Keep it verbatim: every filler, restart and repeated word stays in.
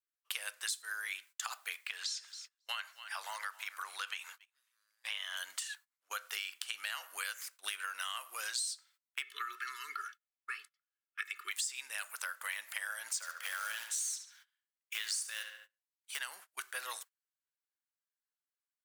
get at this very topic is, one, how long are people living? And what they came out with, believe it or not, was people are living longer. Right. I think we've seen that with our grandparents, our parents, is that, you know, with better